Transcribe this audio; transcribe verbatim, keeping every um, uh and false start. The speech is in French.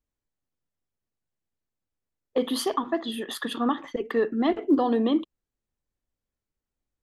Et tu sais, en fait, je- ce que je remarque, c'est que même dans le même